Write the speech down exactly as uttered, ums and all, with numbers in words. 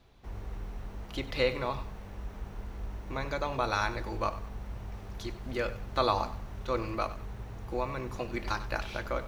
กิฟเทคเนาะมันก็ต้องบาลานซ์นะกูแบบกิฟเยอะตลอดจนแบบกูว่ามันคงอึดอัดอะแล้วก็